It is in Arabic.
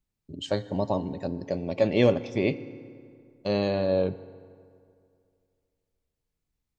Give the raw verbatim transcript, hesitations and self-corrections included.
مش فاكر كان مطعم، كان كان مكان ايه ولا كافيه ايه. آه